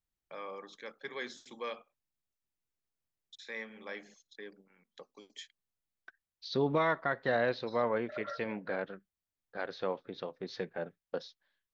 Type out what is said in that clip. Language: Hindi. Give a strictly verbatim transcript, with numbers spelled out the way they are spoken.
और उसके बाद फिर वही सुबह सेम लाइफ सेम सब कुछ। सुबह का क्या है, सुबह वही फिर से घर, घर से ऑफिस, ऑफिस से घर, बस